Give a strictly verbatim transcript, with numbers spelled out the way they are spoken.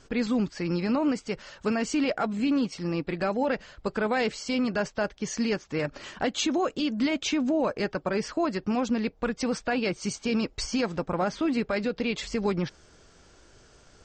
презумпции невиновности, выносили обвинительные приговоры, покрывая все недостатки следствия. От чего и для чего это происходит? Можно ли противостоять системе псевдоправосудия? Пойдет речь в сегодняшнем